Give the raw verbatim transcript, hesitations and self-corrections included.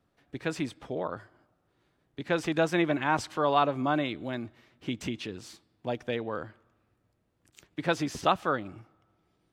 Because he's poor. Because he doesn't even ask for a lot of money when he teaches like they were. Because he's suffering.